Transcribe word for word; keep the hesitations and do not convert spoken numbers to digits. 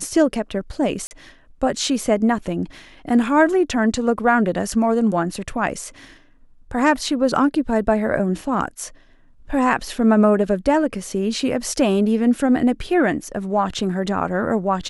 still kept her place, but she said nothing, and hardly turned to look round at us more than once or twice. Perhaps she was occupied by her own thoughts. Perhaps from a motive of delicacy she abstained even from an appearance of watching her daughter or watching